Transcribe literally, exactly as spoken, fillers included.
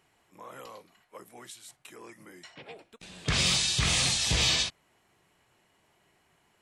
My, um, my voice is killing me. Oh,